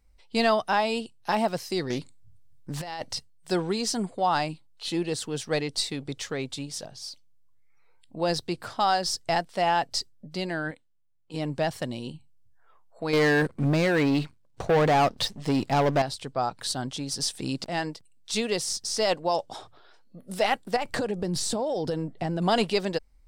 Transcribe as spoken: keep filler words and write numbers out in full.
You know, I, I have a theory that the reason why Judas was ready to betray Jesus was because at that dinner in Bethany, where Mary poured out the alabaster box on Jesus' feet, and Judas said, well, that that could have been sold and, and the money given to